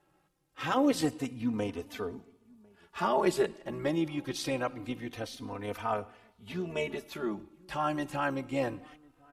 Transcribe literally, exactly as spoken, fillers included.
How is it that you made it through? How is it, and many of you could stand up and give your testimony of how you made it through time and time again.